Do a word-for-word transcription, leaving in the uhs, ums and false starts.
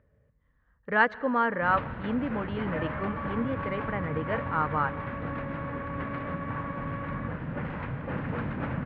ராஜ்குமார் ராவ் இந்தி மொழியில் நடிக்கும் இந்திய திரைப்பட நடிகர் ஆவார்.